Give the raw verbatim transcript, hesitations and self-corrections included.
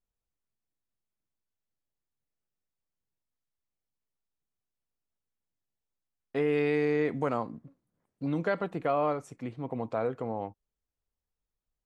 Eh, bueno, nunca he practicado ciclismo como tal, como